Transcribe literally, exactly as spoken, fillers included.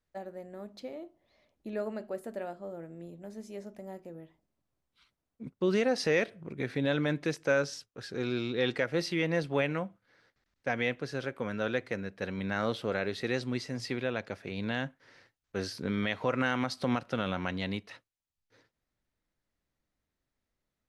tarde noche y luego me cuesta trabajo dormir. No sé si eso tenga que ver. Pudiera ser, porque finalmente estás, pues el, el café si bien es bueno, también pues es recomendable que en determinados horarios, si eres muy sensible a la cafeína, pues mejor nada más tomártelo en la mañanita.